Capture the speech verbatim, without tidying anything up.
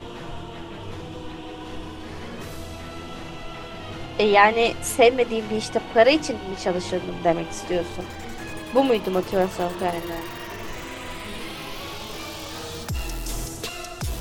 E yani sevmediğim bir işte para için mi çalışırdım demek istiyorsun? Bu muydu motivasyon kaynağı?